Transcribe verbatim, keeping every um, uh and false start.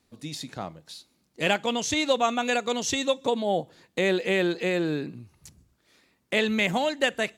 D C Comics. Era conocido, Batman era conocido como el, el, el, el mejor detec-